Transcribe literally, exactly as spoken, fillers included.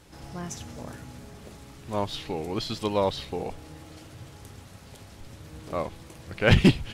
Last floor. Last floor. Well, this is the last floor. Oh, okay.